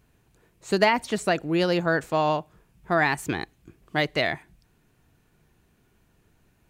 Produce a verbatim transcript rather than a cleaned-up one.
So that's just like really hurtful harassment right there.